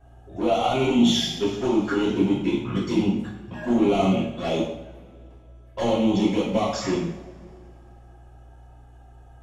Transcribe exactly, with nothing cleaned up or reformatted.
where unleash the full creativity, the think, cool and like our music get boxed in.